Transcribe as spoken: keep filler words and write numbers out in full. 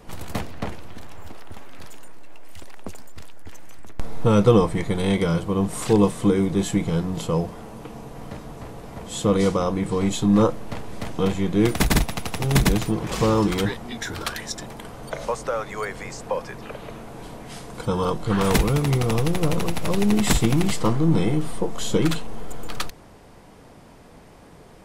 Uh, I don't know if you can hear, guys, but I'm full of flu this weekend, so sorry about me voice and that, as you do. Oh, there's a little clown here. Neutralized. Hostile U A V spotted. Come out, come out, wherever you are. How can you see me standing there, for fuck's sake?